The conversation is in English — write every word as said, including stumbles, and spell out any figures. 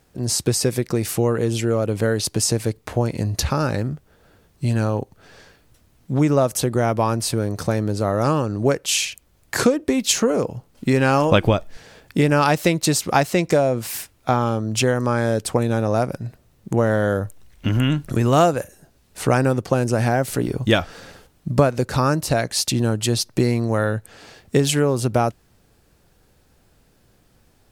and specifically for Israel at a very specific point in time, you know, we love to grab onto and claim as our own, which could be true, you know? Like what? You know, I think just, I think of um, Jeremiah twenty-nine eleven, where mm-hmm. we love it, for I know the plans I have for you. Yeah. But the context, you know, just being where Israel is about